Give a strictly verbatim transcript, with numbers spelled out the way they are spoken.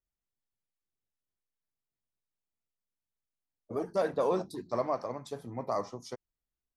طب انت انت قلت طالما طالما انت شايف المتعه وشوف